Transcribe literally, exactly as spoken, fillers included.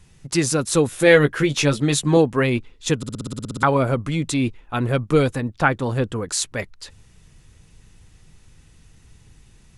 It is that so fair a creature as Miss Mowbray should dower her beauty and her birth entitle her to expect.